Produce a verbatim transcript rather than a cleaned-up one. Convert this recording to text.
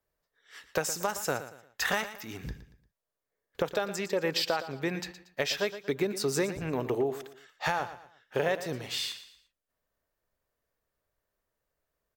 Das Wasser trägt ihn. Doch dann sieht er den starken Wind, erschrickt, beginnt zu sinken und ruft: Herr, rette mich!